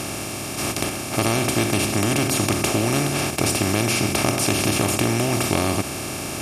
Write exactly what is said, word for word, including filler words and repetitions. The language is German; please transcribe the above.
Harald wird nicht müde zu betonen, dass die Menschen tatsächlich auf dem Mond waren.